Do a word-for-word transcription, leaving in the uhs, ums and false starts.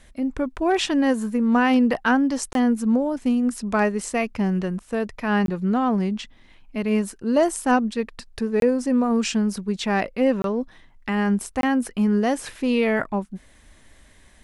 In proportion as the mind understands more things by the second and third kind of knowledge, it is less subject to those emotions which are evil and stands in less fear of